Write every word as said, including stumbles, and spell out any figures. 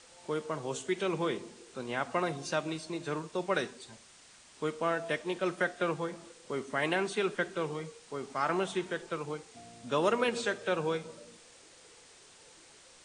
કોઈ પણ હોસ્પિટલ હોય તો ત્યાં પણ હિસાબનીસની જરૂર તો પડે જ છે. કોઈ પણ ટેકનિકલ ફેક્ટર હોય, કોઈ ફાઇનાન્શિયલ ફેક્ટર હોય, કોઈ ફાર્મસી ફેક્ટર હોય, ગવર્મેન્ટ સેક્ટર હોય,